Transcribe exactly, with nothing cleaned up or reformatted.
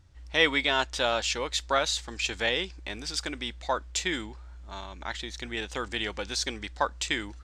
Hey, we got uh, Show Express from Chevette, and this is going to be part two. Um, actually, it's going to be the third video, but this is going to be part two